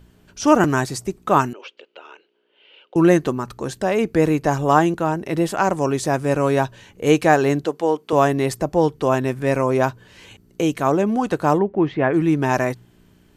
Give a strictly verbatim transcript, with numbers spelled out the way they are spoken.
Suoranaisesti kannustetaan. Kun lentomatkoista ei peritä lainkaan edes arvonlisäveroja eikä lentopolttoaineesta polttoaineveroja, eikä ole muitakaan lukuisia ylimääräisiä